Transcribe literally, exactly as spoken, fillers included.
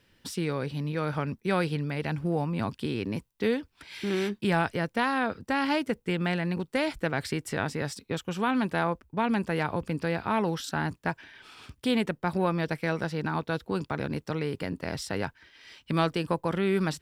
asioihin, joihin, joihin meidän huomio kiinnittyy. Mm. Ja, ja tämä, tämä heitettiin meille niin kuin tehtäväksi itse asiassa joskus valmentaja, valmentajaopintojen alussa, että kiinnitäpä huomiota keltaisiin autoihin, että kuinka paljon niitä on liikenteessä. Ja, ja me oltiin koko ryhmässä,